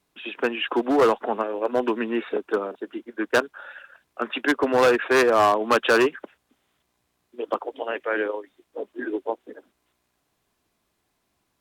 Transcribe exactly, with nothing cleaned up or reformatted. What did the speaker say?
suspense jusqu'au bout alors qu'on a vraiment dominé cette, euh, cette équipe de Cannes. Un petit peu comme on l'avait fait à, au match aller. Mais par contre, on n'avait pas réussi non plus, je pense.